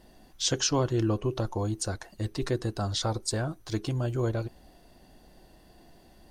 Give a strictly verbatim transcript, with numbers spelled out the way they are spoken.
Sexuari lotutako hitzak etiketetan sartzea trikimailu eragin